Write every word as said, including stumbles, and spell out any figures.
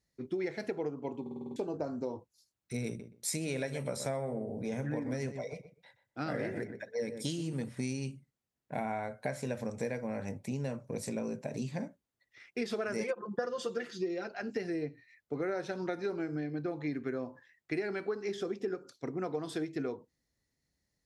¿Tú viajaste por, por tu curso o no tanto? Eh, sí, el año pasado viajé por medio país. Ah, Agarré bien. de aquí, me fui a casi la frontera con Argentina, por ese lado de Tarija. Eso, para, te iba a De, preguntar dos o tres de, antes de, porque ahora ya en un ratito me, me- me tengo que ir, pero quería que me cuentes eso, ¿viste? Lo, porque uno conoce, ¿viste? Lo,